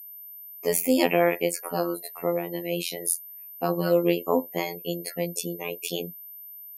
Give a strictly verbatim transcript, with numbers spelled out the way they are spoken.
The theater is closed for renovations, but will reopen in twenty nineteen.